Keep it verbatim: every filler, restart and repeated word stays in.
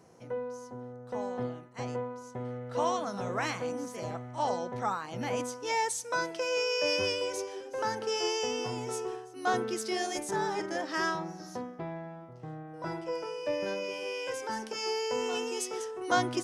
Imps, call them apes, call them orangs, they're all primates. Yes, monkeys, monkeys, monkeys still inside the house. Monkeys, monkeys, monkeys, monkeys